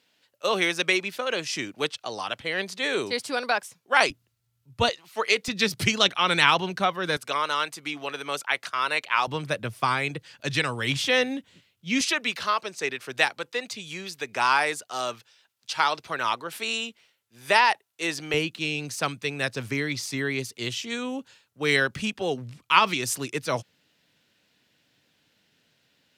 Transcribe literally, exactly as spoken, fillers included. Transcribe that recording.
oh, here's a baby photo shoot, which a lot of parents do. Here's two hundred bucks. Right. But for it to just be like on an album cover that's gone on to be one of the most iconic albums that defined a generation, you should be compensated for that. But then to use the guise of child pornography, that is making something that's a very serious issue where people, obviously, it's a